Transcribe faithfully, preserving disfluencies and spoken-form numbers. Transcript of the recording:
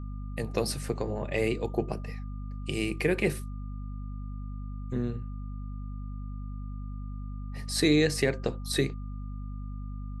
Entonces fue como, hey, ocúpate. Y creo que... mm, sí, es cierto, sí.